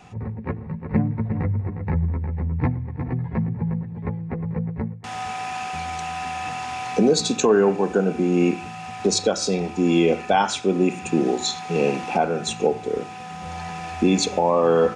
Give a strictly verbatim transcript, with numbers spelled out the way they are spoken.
In this tutorial, we're going to be discussing the bas relief tools in Pattern Sculptor. These are